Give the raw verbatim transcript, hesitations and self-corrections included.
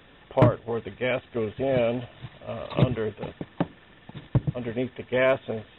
part where the gas goes in uh, under the underneath the gas, and